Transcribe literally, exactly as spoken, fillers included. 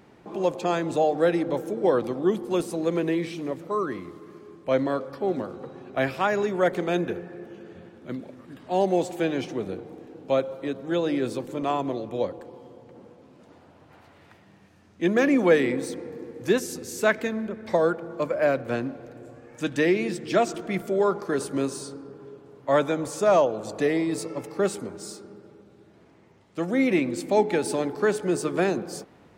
A couple of times already before, The Ruthless Elimination of Hurry by Mark Comer. I highly recommend it. I'm almost finished with it, but it really is a phenomenal book. In many ways, this second part of Advent, the days just before Christmas, are themselves days of Christmas. The readings focus on Christmas events,